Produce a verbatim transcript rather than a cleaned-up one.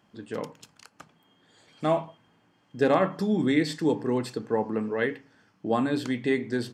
the job. Now, there are two ways to approach the problem, right? One is we take this